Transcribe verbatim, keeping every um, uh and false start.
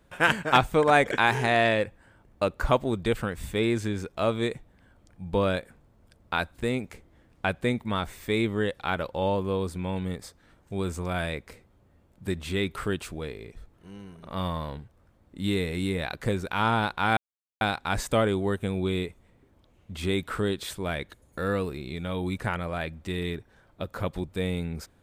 I feel like I had a couple different phases of it, but I think I think my favorite out of all those moments was like the Jay Critch wave. Mm. Um, yeah, yeah, because I, I I started working with Jay Critch like early. You know, we kind of like did a couple things